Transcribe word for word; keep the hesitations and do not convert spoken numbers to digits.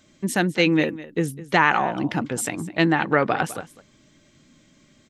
something that is that all encompassing and that robust.